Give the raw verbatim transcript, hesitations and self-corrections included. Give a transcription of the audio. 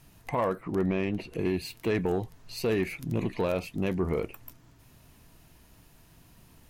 Park remains a stable, safe, middle-class neighborhood.